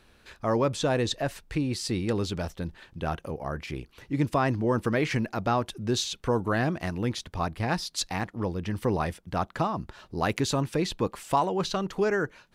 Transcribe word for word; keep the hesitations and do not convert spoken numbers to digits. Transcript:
Our website is f p c elizabethton dot org. You can find more information about this program and links to podcasts at religion for life dot com. Like us on Facebook, follow us on Twitter,